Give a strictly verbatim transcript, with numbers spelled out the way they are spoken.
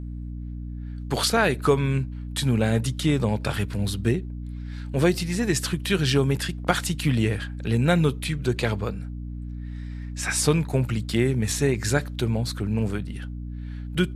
Pour ça, et comme tu nous l'as indiqué dans ta réponse B, on va utiliser des structures géométriques particulières, les nanotubes de carbone. Ça sonne compliqué, mais c'est exactement ce que le nom veut dire. De